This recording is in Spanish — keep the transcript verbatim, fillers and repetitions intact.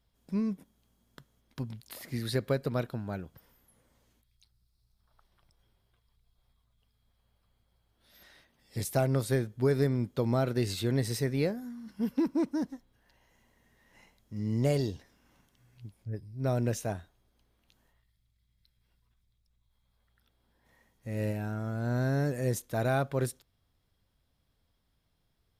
Mm, pu- se puede tomar como malo. Está, no se pueden tomar decisiones ese día. Nel. No, no está. Eh, ah, estará por... est-